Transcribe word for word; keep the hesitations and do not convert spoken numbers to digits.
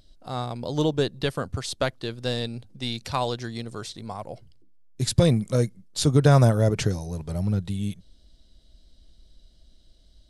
um, a little bit different perspective than the college or university model. Explain, like, so go down that rabbit trail a little bit. I'm going to de